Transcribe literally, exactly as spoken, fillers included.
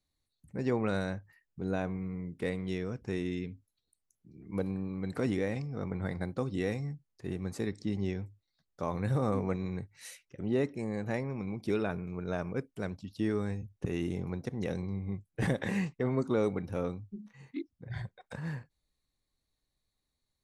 Nói chung là mình làm càng nhiều á thì mình mình có dự án và mình hoàn thành tốt dự án á, thì mình sẽ được chia nhiều. Còn nếu mà mình cảm giác tháng mình muốn chữa lành, mình làm ít, làm chiêu chiêu thôi, thì mình chấp nhận cái mức lương bình thường.